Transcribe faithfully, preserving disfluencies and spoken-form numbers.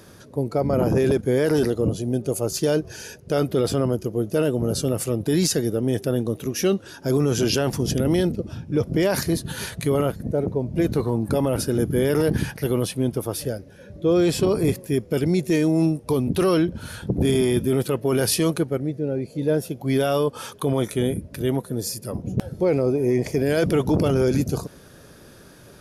con cámaras de L P R y reconocimiento facial, tanto en la zona metropolitana como en la zona fronteriza, que también están en construcción, algunos de ellos ya en funcionamiento, los peajes que van a estar completos con cámaras L P R, reconocimiento facial. Todo eso este, permite un control de, de nuestra población, que permite una vigilancia y cuidado como el que creemos que necesitamos. Bueno, en general preocupan los delitos